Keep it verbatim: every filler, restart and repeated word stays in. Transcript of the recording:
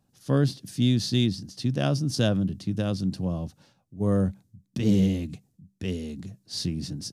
first few seasons, two thousand seven to two thousand twelve, were big, big seasons.